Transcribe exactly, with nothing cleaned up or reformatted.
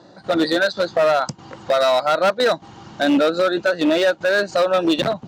las condiciones pues para, para bajar rápido. En dos horitas y media, tres, está uno en Villado.